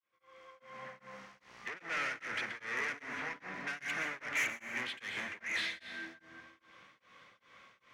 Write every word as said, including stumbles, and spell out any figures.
In America today, an important national election is taking place.